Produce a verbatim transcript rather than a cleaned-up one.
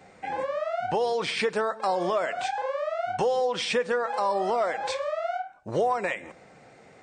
Bullshitter alert! Bullshitter alert! Warning!